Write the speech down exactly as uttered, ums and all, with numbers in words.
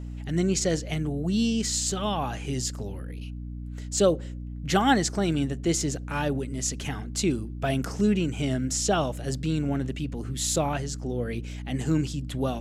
And then he says, and we saw his glory. So John is claiming that this is eyewitness account too, by including himself as being one of the people who saw his glory and whom he dwelt